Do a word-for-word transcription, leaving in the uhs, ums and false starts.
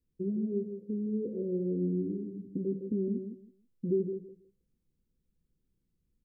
Oui, aussi, euh, des films, des